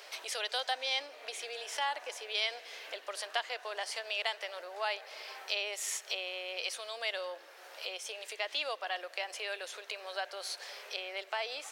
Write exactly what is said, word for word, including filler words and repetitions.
Y sobre todo también visibilizar que si bien el porcentaje de población migrante en Uruguay es, eh, es un número eh, significativo para lo que han sido los últimos datos eh, del país,